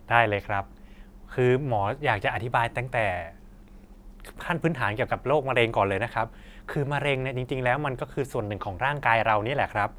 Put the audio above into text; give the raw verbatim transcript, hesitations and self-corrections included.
ได้เลยครับคือหมออยากจะอธิบายตั้งแต่ขั้นพื้นฐานเกี่ยวกับโรคมะเร็งก่อนเลยนะครับคือมะเร็งเนี่ยจริงๆแล้วมันก็คือส่วนหนึ่งของร่างกายเรานี่แหละครับ